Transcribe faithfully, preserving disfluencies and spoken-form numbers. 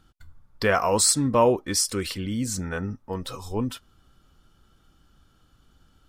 Der Außenbau ist durch Lisenen und Rundbogen